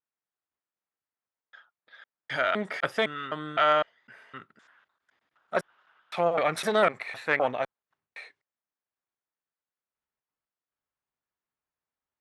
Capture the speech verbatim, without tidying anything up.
I think I think, um, uh, mm, I so I don't know, I think on I